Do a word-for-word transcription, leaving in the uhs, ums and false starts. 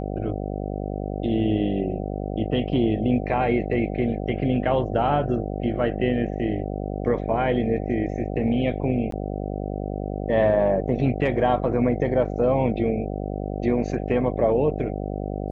e, e tem que linkar e tem que, tem que linkar os dados que vai ter nesse profile, nesse sisteminha com é, tem que integrar, fazer uma integração de um, de um sistema para outro.